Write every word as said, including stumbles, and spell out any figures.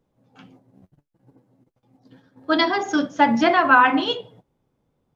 पुनः सज्जनवाणी